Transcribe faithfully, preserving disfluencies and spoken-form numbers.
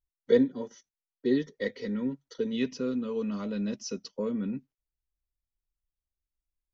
Wenn auf Bilderkennung trainierte neuronale Netze träumen.